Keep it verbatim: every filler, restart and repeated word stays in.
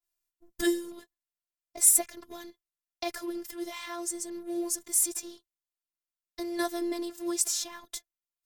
Boom! A second one, echoing through the houses and walls of the city. Another many-voiced shout,